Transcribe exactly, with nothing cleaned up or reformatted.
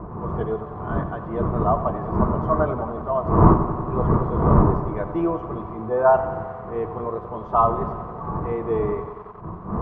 Posterior allí al traslado fallece esta persona. En el momento avanzamos los procesos investigativos con el fin de dar eh, con los responsables eh, de